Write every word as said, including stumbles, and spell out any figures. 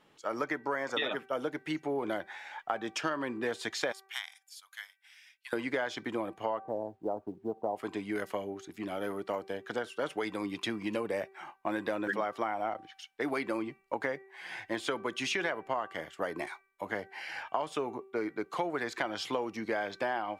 So I look at brands, I yeah. look at I look at people, and I, I determine their success paths. Okay, you know, you guys should be doing a podcast. Y'all should drift off into U F Os if you not ever thought that, because that's that's waiting on you too. You know that on the down the fly flying objects, they waiting on you. Okay, and so but you should have a podcast right now. Okay. Also, the, the COVID has kind of slowed you guys down